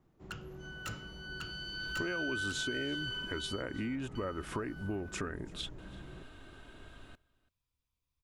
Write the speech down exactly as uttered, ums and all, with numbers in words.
Trail was the same as that used by the freight bull trains.